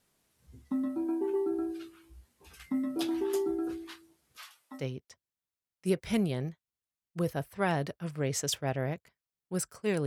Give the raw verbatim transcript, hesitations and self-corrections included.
Date. The opinion, with a thread of racist rhetoric, was clearly